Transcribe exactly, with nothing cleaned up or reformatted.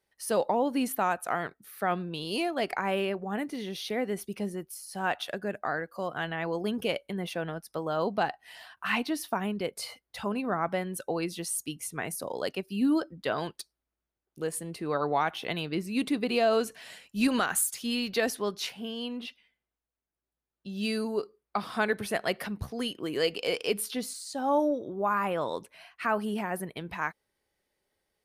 So all of these thoughts aren't from me. Like, I wanted to just share this because it's such a good article, and I will link it in the show notes below. But I just find it, Tony Robbins always just speaks to my soul. Like, if you don't listen to or watch any of his YouTube videos, you must. He just will change you a hundred percent, like completely. Like, it, it's just so wild how he has an impact